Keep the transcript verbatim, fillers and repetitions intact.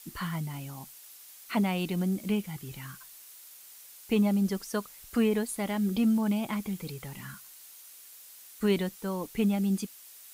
바하나요. 하나의 이름은 레갑이라. 베냐민 족속 부에롯 사람 림몬의 아들들이더라. 부에롯도 베냐민 집